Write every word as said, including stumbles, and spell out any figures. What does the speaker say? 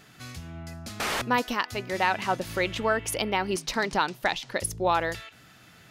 My cat figured out how the fridge works, and now he's turned on fresh, crisp water.